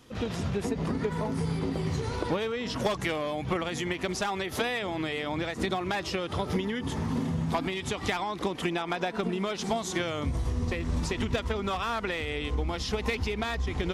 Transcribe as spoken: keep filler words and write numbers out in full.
De, de cette Coupe de France. Oui, oui, je crois qu'on peut le résumer comme ça. En effet, on est, on est resté dans le match trente minutes, trente minutes sur quarante contre une Armada comme Limoges. Je pense que c'est, c'est tout à fait honorable. Et bon, moi, je souhaitais qu'il y ait match et que